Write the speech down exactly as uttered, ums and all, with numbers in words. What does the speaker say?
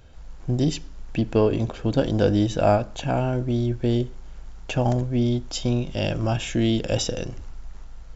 This People included in The list Are Chai Yee Wei Chong Tze Chien and Masuri S N